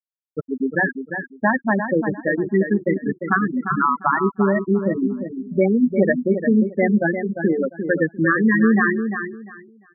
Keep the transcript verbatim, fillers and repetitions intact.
That's why I say the thirty-two percent time is not body fluid even. Then get a fifteen stem button tool for just nine ninety-nine.